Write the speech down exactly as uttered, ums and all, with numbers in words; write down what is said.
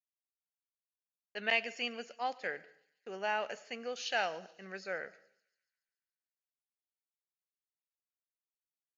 The magazine was altered to allow a single shell in reserve.